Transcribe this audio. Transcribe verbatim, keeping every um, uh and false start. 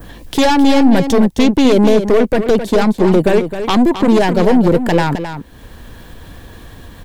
கியாமியன் மற்றும் கிபிஎன்ஏ தோள்பட்டை கியாம் புள்ளிகள் அம்புக்குறியாகவும் இருக்கலாம்.